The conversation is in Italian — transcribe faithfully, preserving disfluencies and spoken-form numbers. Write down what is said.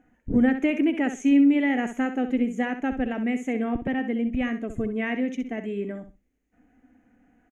Una tecnica simile era stata utilizzata per la messa in opera dell'impianto fognario cittadino.